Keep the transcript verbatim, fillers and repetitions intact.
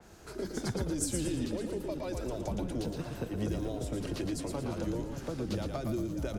Ils sont des sujets libres. Il ne faut pas parler de ça. Non, on parle de tout. Hein. Évidemment, sur le T T V, sur la radio, il n'y a pas de tabou.